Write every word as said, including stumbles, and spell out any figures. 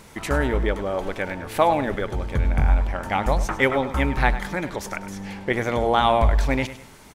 future, you'll be able to look at it in your phone, you'll be able to look at it in a pair of goggles. It will impact clinical studies because it'll allow a clinician